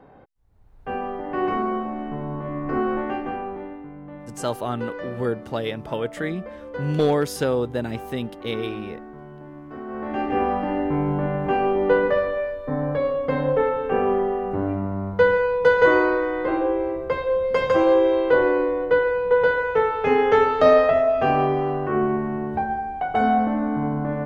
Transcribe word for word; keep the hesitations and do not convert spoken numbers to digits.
Itself on wordplay and poetry more so than I think a